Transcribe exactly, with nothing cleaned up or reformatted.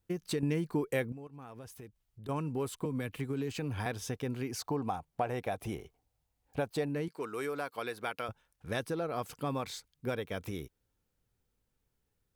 चेन्नईको एग्मोरमा अवस्थित done Bosco matriculation higher secondary स्कुलमा पढेका थिए र चेन्नईको लोयोला कलेजबाट ब्याचलर अफ कमर्स गरेका थिए।